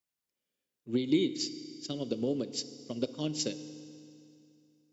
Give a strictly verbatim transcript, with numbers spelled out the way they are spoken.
Relives some of the moments from the concert.